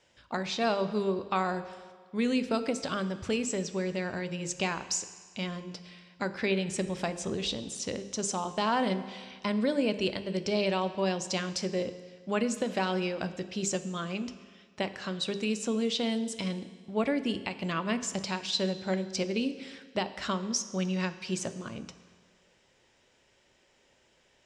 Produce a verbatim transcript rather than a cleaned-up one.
our show who are really focused on the places where there are these gaps and are creating simplified solutions to, to solve that. And, and really at the end of the day, it all boils down to the, what is the value of the peace of mind that comes with these solutions, and what are the economics attached to the productivity that comes when you have peace of mind?